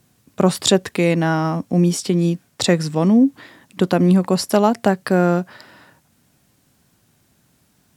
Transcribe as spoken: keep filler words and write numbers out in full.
prostředky na umístění třech zvonů do tamního kostela, tak